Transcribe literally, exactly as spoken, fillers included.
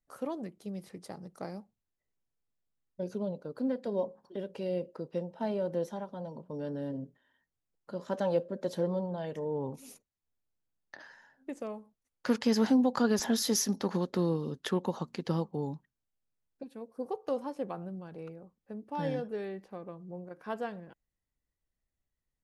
그런 느낌이 들지 않을까요? 네, 그러니까요. 근데 또 뭐, 이렇게 그 뱀파이어들 살아가는 거 보면은, 그 가장 예쁠 때 젊은 나이로 그죠? 그렇게 해서 행복하게 살 수 있으면 또 그것도 좋을 것 같기도 하고. 그죠? 그것도 사실 맞는 말이에요. 네. 뱀파이어들처럼 뭔가 가장